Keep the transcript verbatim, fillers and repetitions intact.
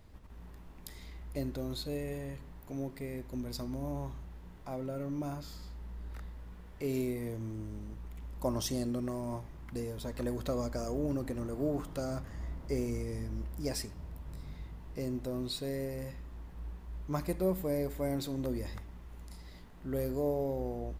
Entonces, como que conversamos a hablar más, eh, conociéndonos, de, o sea, qué le gustaba a cada uno, qué no le gusta, eh, y así. Entonces, más que todo fue, fue en el segundo viaje. Luego